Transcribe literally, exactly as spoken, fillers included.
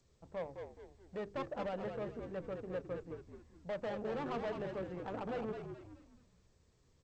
They talked about leprosy, leprosy, leprosy, but um, we don't have white leprosy. I've not used it.